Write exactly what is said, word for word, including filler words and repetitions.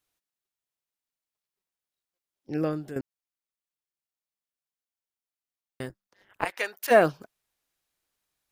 London. I can tell.